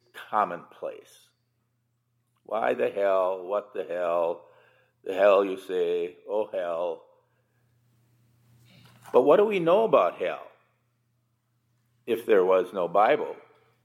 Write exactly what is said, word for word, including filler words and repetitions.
commonplace. Why the hell? What the hell? The hell you say, oh hell. But what do we know about hell if there was no Bible?